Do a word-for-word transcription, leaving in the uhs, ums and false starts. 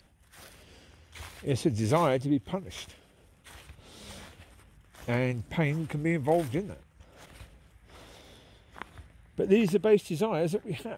It's a desire to be punished. And pain can be involved in that. But these are base desires that we have.